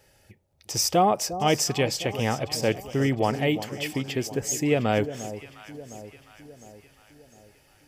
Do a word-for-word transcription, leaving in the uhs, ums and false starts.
To start, I'd suggest checking out episode three one eight, which features the C M O.